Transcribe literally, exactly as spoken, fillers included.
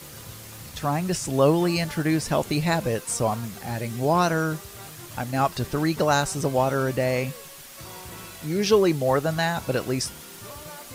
trying to slowly introduce healthy habits. So I'm adding water. I'm now up to three glasses of water a day. Usually more than that, but at least